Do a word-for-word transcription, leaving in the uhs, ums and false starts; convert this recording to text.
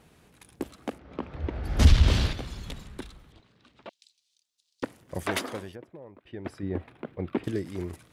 Auf vielleicht treffe ich jetzt mal einen P M C und kille ihn.